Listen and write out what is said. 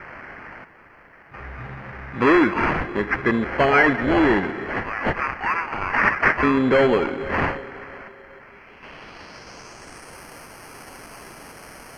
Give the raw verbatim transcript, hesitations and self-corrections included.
Bruce, it's been five years. Fifteen dollars.